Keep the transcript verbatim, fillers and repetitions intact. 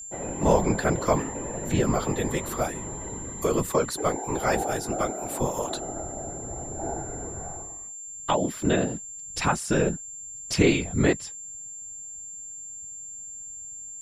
Morgen kann kommen. Wir machen den Weg frei. Eure Volksbanken, Raiffeisenbanken vor Ort. Auf ne Tasse Tee mit